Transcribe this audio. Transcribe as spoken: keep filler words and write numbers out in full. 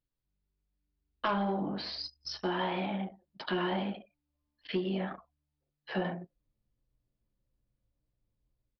Aus. Zwei, drei, vier, fünf.